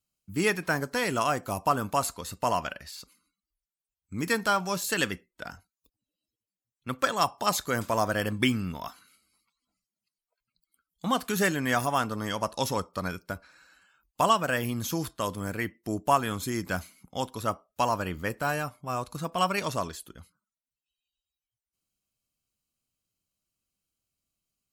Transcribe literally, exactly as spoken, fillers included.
Vietetäänkö teillä aikaa paljon paskoissa palavereissa? Miten tämä voisi selvittää? No pelaa paskojen palavereiden bingoa. Omat kyselyni ja havaintoni ovat osoittaneet, että palavereihin suhtautuminen riippuu paljon siitä, ootko sä palaverin vetäjä vai ootko sä palaverin osallistuja.